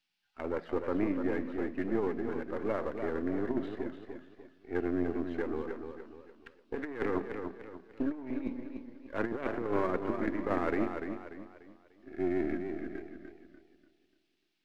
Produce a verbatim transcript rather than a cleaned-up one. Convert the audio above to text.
alla sua famiglia, ai suoi figlioli, me ne parlava che erano in Russia, erano in Russia loro. È vero, lui, arrivato a Turi di Bari, eh,